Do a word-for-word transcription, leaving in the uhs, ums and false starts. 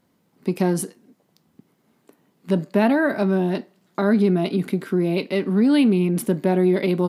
because the better of an argument you could create, it really means the better you're able